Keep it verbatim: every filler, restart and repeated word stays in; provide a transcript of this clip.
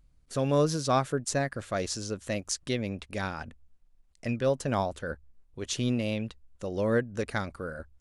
So Moses offered sacrifices of thanksgiving to God, and built an altar, which he named the Lord the Conqueror.